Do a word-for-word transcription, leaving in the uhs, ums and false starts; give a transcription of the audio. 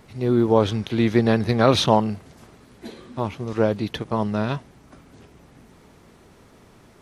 He knew he wasn't leaving anything else on apart from the red he took on there.